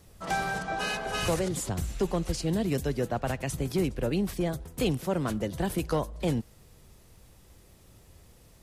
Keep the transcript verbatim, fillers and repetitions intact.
Covelsa, tu concesionario Toyota para Castelló y provincia, te informan del tráfico en